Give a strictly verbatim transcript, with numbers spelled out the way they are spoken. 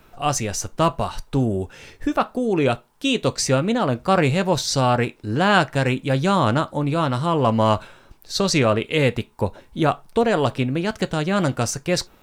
asiassa tapahtuu. Hyvä kuulija, kiitoksia. Minä olen Kari Hevossaari, lääkäri, ja Jaana on Jaana Hallamaa, sosiaalieetikko. Ja todellakin me jatketaan Jaanan kanssa keskustelua